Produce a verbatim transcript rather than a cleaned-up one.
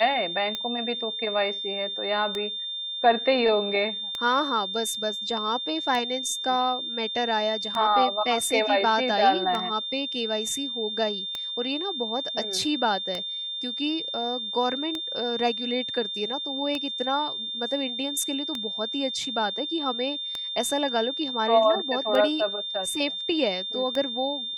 है, बैंकों में भी तो केवाईसी है, तो यहाँ भी करते ही होंगे। हाँ हाँ, बस बस जहाँ पे फाइनेंस का मैटर आया, जहाँ पे हाँ, वहाँ पैसे की केवाईसी बात आई, डालना है। वहाँ पे केवाईसी होगा ही। और ये ना बहुत हम्म। अच्छी बात है, क्योंकि गवर्नमेंट रेगुलेट करती है ना, तो वो एक इतना, मतलब इंडियंस के लिए तो बहुत ही अच्छी बात है कि हमें ऐसा लगा लो कि हमारे लिए ना फ्रॉड से बहुत थोड़ा बड़ी सा बचा के। सेफ्टी है। तो हम्म। अगर वो